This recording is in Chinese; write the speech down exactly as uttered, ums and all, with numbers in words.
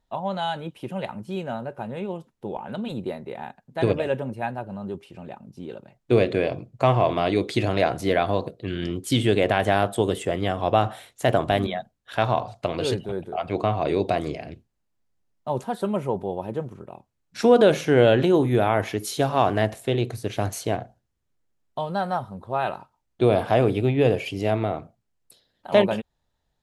然后呢，你劈成两季呢，它感觉又短那么一点点，但是为对了挣钱，它可能就劈成两季了呗。对对，刚好嘛，又 P 成两季，然后嗯，继续给大家做个悬念，好吧？再等半年，嗯，还好等的时间不长，对对对。就刚好有半年。哦，它什么时候播？我还真不知道。说的是六月二十七号 Netflix 上线，哦，那那很快了。对，还有一个月的时间嘛。但我感觉。